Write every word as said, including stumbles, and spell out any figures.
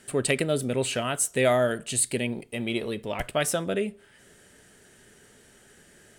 If we're taking those middle shots, they are just getting immediately blocked by somebody.